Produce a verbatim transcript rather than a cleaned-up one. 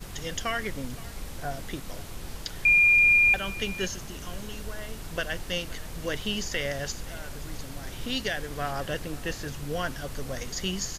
and targeting uh, people. I don't think this is the only way, but I think what he says, uh, the reason why he got involved, I think this is one of the ways. He's